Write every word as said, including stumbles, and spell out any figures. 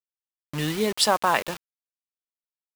Nødhjælpsarbejder